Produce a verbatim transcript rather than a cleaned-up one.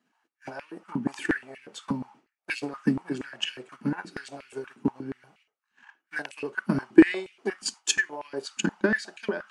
and it will be three units or more. There's nothing, there's no J components, there's no vertical movement. And then if I look at O B, it's two Y subtract A, so come out